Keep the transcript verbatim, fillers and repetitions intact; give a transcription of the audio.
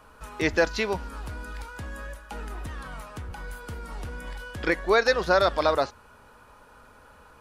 este archivo. Recuerden usar las palabras